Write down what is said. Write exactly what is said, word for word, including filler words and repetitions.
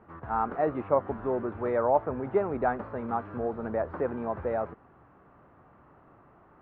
Um, as your shock absorbers wear off, and we generally don't see much more than about seventy odd thousand.